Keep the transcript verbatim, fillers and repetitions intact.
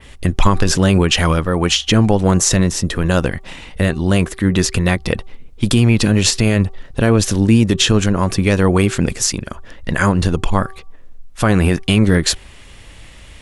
and pompous language, however, which jumbled one sentence into another, and at length grew disconnected. He gave me to understand that I was to lead the children altogether away from the casino and out into the park. Finally, his anger exploded.